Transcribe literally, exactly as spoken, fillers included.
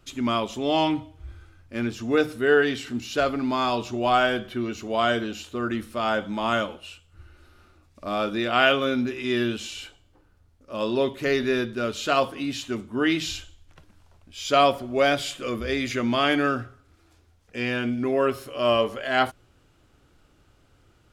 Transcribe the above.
sixty miles long, and its width varies from seven miles wide to as wide as thirty-five miles. Uh, the island is uh, located uh, southeast of Greece, southwest of Asia Minor, and north of Africa.